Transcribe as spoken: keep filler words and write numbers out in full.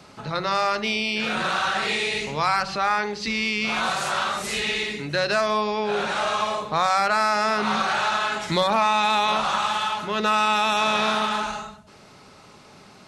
धनानि वासांसि ददौ हारान् महा मुना